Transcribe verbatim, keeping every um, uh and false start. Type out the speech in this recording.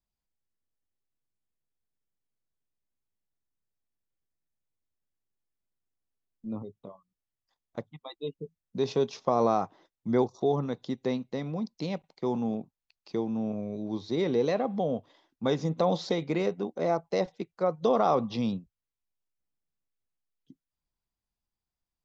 Não retorna. Aqui, mas deixa, deixa eu te falar. Meu forno aqui tem, tem muito tempo que eu não, que eu não usei ele. Ele era bom. Mas então o segredo é até ficar douradinho.